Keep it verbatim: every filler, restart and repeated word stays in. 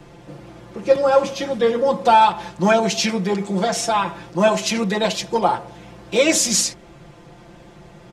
Porque não é o estilo dele montar, não é o estilo dele conversar, não é o estilo dele articular. Esses